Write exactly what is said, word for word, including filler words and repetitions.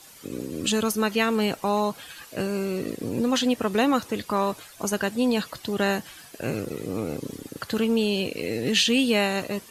że rozmawiamy o, no może nie problemach, tylko o zagadnieniach, które, którymi żyje